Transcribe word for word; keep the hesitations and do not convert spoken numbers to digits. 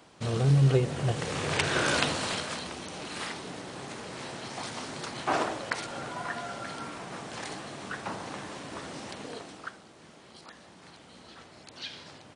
non ride.